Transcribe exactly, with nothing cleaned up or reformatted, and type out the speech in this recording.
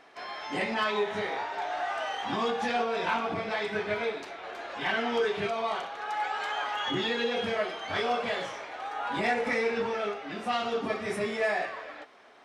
என்ன ஆயிற்று? நூற்றி அறுபது கிராம பஞ்சாயத்துகளில் இருநூறு கிலோவாட் உயிரிய திறன் பயோகேஸ் இயற்கை எரிபொருள் மின்சார உற்பத்தி செய்ய